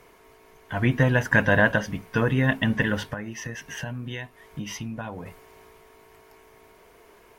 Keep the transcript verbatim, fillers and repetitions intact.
Habita en las Cataratas Victoria entre los países Zambia y Zimbabue.